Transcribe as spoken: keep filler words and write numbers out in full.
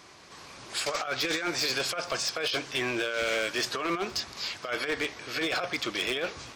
For Algerians, this is the first participation in the, this tournament. We are very, very happy to be here.